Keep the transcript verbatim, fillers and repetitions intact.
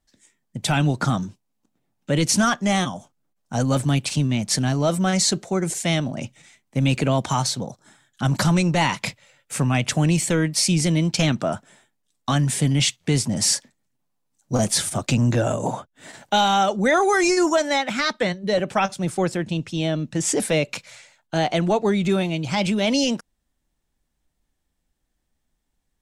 The time will come, but it's not now. I love my teammates and I love my supportive family. They make it all possible. I'm coming back for my twenty-third season in Tampa. Unfinished business. Let's fucking go. Uh, where were you when that happened at approximately four thirteen p.m. Pacific? Uh, and what were you doing? And had you any